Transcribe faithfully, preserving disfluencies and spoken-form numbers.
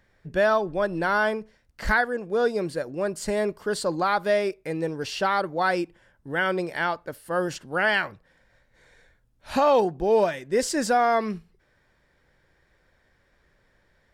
Bell, one nine. Kyron Williams at one ten. Chris Olave, and then Rachaad White rounding out the first round. Oh, boy. This is, um...